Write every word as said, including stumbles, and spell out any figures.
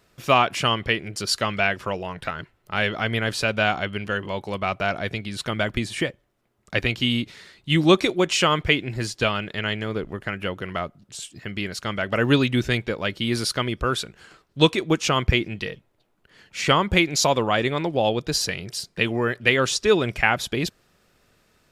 thought Sean Payton's a scumbag for a long time. I, I mean, I've said that. I've been very vocal about that. I think he's a scumbag piece of shit. I think he, you look at what Sean Payton has done, and I know that we're kind of joking about him being a scumbag, but I really do think that like he is a scummy person. Look at what Sean Payton did. Sean Payton saw the writing on the wall with the Saints. They were, they are still in cap space